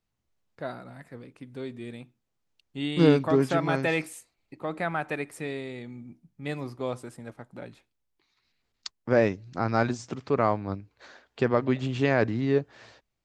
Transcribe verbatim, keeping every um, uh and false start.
Caraca, velho, que doideira, hein? É, E qual que doido é a matéria demais. que, s- qual que é a matéria que você menos gosta, assim, da faculdade? Véi, análise estrutural, mano. Que é bagulho de engenharia.